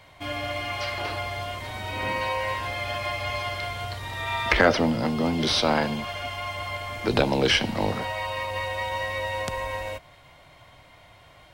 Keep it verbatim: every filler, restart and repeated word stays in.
Catherine, I'm going to sign the demolition order.